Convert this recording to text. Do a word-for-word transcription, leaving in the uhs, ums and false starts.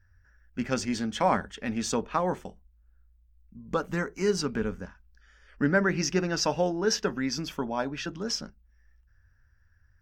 because he's in charge and he's so powerful. But there is a bit of that. Remember, he's giving us a whole list of reasons for why we should listen.